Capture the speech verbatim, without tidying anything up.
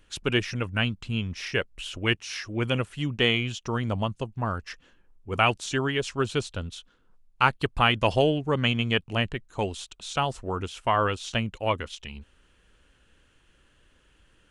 expedition of nineteen ships, which, within a few days during the month of March, without serious resistance, occupied the whole remaining Atlantic coast southward as far as Saint Augustine.